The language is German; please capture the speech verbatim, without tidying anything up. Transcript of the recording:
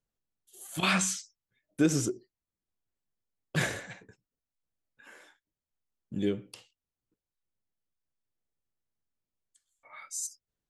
Was? Das ist. Ja. Was?